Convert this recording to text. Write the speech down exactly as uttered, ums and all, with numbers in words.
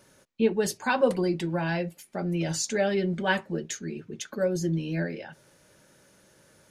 It was probably derived from the Australian blackwood tree which grows in the area.